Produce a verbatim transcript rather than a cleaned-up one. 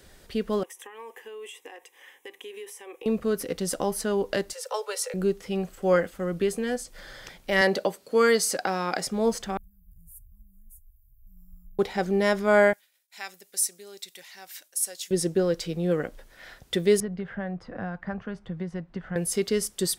people, external coach that that give you some inputs. It is also it is always a good thing for for a business. And of course, uh, a small startup would have never have the possibility to have such visibility in Europe, to visit different uh, countries, to visit different cities, to